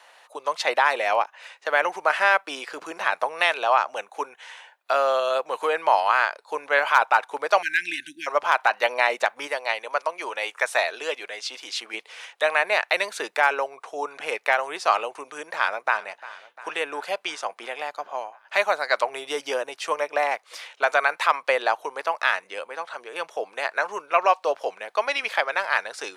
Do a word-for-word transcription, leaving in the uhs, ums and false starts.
คุณต้องใช้ได้แล้วอ่ะใช่ไหมลงทุนมาห้าปีคือพื้นฐานต้องแน่นแล้วอ่ะเหมือนคุณเอ่อเหมือนคุณเป็นหมออ่ะคุณไปผ่าตัดคุณไม่ต้องมานั่งเรียนทุกวันว่าผ่าตัดยังไงจับมีดยังไงเนี่ยมันต้องอยู่ในกระแสเลือดอยู่ในชีวิตชีวิตดังนั้นเนี่ยไอ้หนังสือการลงทุนเพจการลงทุนที่สอนลงทุนพื้นฐานต่างๆเนี่ยคุณเรียนรู้แค่ปีสองปีแรกๆก็พอให้ความสำคัญตรงนี้เยอะๆในช่วงแรกๆหลังจากนั้นทำเป็นแล้วคุณไม่ต้องอ่านเยอะไม่ต้องทำเยอะอย่างผมเนี่ยนักลงทุนรอบๆตัวผมเนี่ยก็ไม่ได้มีใครมานั่งอ่านหนังสือ